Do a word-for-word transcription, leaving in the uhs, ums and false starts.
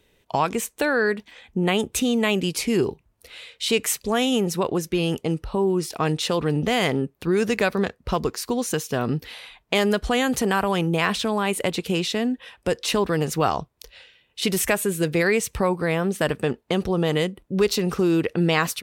August third, nineteen ninety-two. She explains what was being imposed on children then through the government public school system and the plan to not only nationalize education, but children as well. She discusses the various programs that have been implemented, which include mass